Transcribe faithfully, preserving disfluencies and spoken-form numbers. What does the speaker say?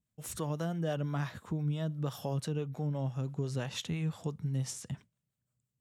افتادن در محکومیت به خاطر گناه گذشته خود نیست.